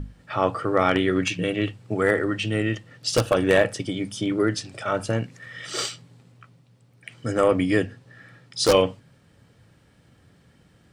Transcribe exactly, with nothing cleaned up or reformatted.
how karate originated, where it originated, stuff like that to get you keywords and content, and that would be good. So